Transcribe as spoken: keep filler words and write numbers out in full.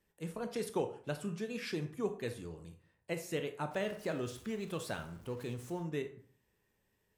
E Francesco la suggerisce in più occasioni: essere aperti allo Spirito Santo che infonde